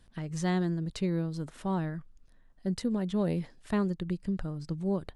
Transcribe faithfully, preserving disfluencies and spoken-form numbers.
I examined the materials of the fire, and to my joy found it to be composed of wood.